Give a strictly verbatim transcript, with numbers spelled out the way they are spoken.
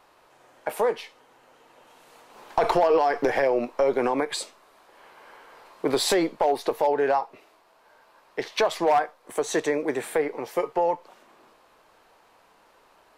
a fridge. I quite like the Helm ergonomics. With the seat bolster folded up, it's just right for sitting with your feet on the footboard.